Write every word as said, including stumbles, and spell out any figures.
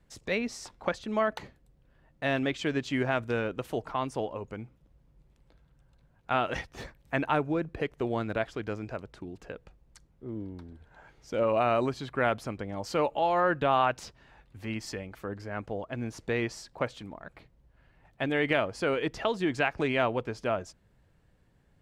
space, question mark, and make sure that you have the, the full console open. Uh, and I would pick the one that actually doesn't have a tooltip. Ooh. So uh, let's just grab something else. So r dot vsync, for example, and then space, question mark. And there you go. So it tells you exactly uh, what this does.